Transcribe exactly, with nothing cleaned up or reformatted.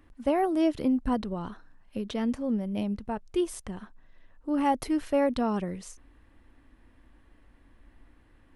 There lived in Padua a gentleman named Baptista, who had two fair daughters.